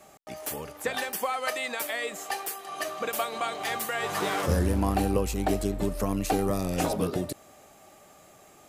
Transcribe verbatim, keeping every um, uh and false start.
Tell them forward in a ace. But the bang bang embrace, yeah. Early money low, she get it good from she rise. But